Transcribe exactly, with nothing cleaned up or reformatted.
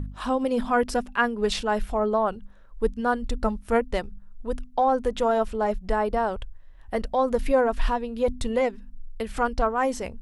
How many hearts of anguish lie forlorn, with none to comfort them, with all the joy of life died out, and all the fear of having yet to live in front arising?